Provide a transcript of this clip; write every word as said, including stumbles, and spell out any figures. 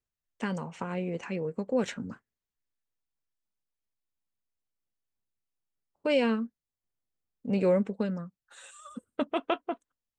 大脑发育它有一个过程嘛。会呀，那有人不会吗？